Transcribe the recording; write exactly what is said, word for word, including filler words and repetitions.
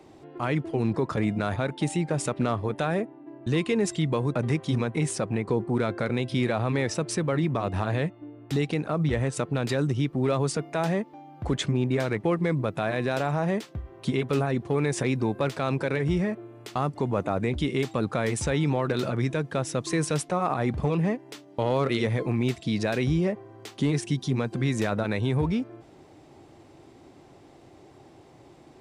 IPhone को खरीदना हर किसी का सपना होता है, लेकिन इसकी बहुत अधिक कीमत इस सपने को पूरा करने की राह में सबसे बड़ी बाधा है। लेकिन अब यह सपना जल्द ही पूरा हो सकता है। कुछ मीडिया रिपोर्ट में बताया जा रहा है कि एप्पल आईफोन एस ई दो पर काम कर रही है। आपको बता दें कि एप्पल का एस ई मॉडल अभी तक का सबसे सस्ता आईफोन है और यह उम्मीद की जा रही है कि इसकी कीमत भी ज्यादा नहीं होगी।